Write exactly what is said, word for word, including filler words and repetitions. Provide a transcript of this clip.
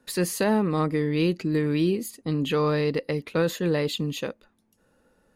Sister Marguerite Louise enjoyed a close relationship.